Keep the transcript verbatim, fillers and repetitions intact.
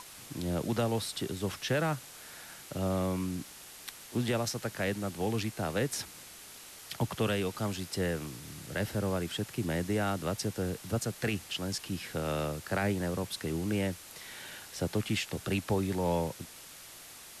udalosť zo včera. Um, udiala sa taká jedna dôležitá vec, o ktorej okamžite referovali všetky médiá. dvadsaťtri členských uh, krajín Európskej únie sa totiž to pripojilo